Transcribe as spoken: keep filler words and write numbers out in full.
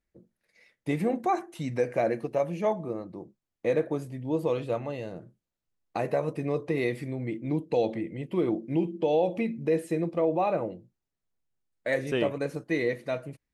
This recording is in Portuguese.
Teve uma partida, cara, que eu tava jogando. Era coisa de duas horas da manhã. Aí tava tendo uma T F no, mi- no top, minto eu, no top descendo pra o Barão. Aí a gente tava Sei. nessa T F da Team